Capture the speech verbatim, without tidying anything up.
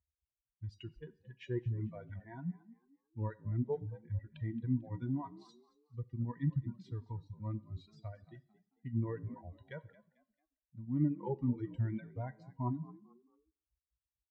Mister Pitt had shaken him by the hand. Lord Grenville had entertained him more than once, but the more intimate circles of London society ignored him altogether. The women openly turned their backs upon him.